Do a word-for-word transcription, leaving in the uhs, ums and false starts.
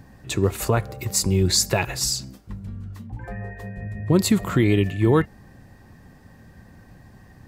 to reflect its new status. Once you've created your